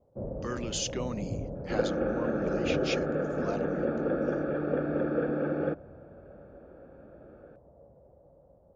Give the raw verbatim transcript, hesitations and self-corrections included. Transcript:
Berlusconi has a warm relationship with Vladimir Putin.